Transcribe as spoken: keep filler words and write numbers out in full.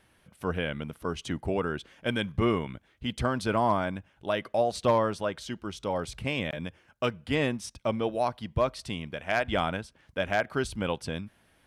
for him in the first two quarters, and then boom, he turns it on like all-stars, like superstars can, against a Milwaukee Bucks team that had Giannis, that had Chris Middleton,